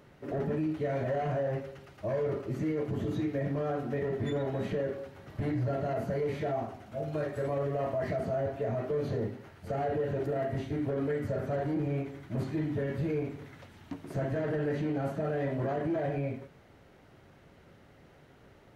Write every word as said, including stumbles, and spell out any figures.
opening किया गया है और इसे खुसूसी मेहमान मेरे पीरो मुर्शिद पीरजादा सैयद शाह मोहम्मद जमालुल्लाह पाशा साहब के हाथों से साहिब क़िबला डिस्ट्रिक्ट गवर्नमेंट सरकारी ही मुस्लिम जज ही सज्जाद नशीन आस्ताना मुरादिया ही